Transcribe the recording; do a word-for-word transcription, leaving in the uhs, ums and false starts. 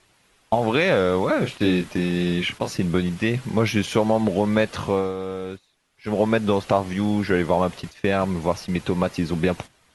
En vrai, euh, ouais, je t'ai- t'ai- je pense que c'est une bonne idée. Moi, je vais sûrement me remettre, euh, je vais me remettre dans Starview, je vais aller voir ma petite ferme, voir si mes tomates, ils ont bien